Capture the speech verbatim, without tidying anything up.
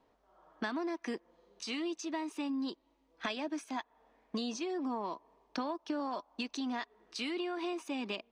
まもなくじゅういちばん線にはやぶさにじゅうごう東京行きがじゅうりょうへんせいで